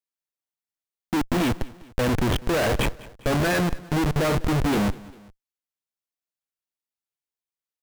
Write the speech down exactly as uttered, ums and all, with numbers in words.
to eat and to scratch, a man would not begin.